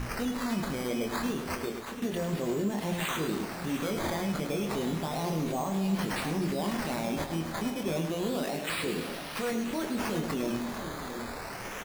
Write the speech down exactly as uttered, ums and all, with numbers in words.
This content exists through the volume axis. You just sign sedation by adding volume to two black guides to the volume axis. For important sentience,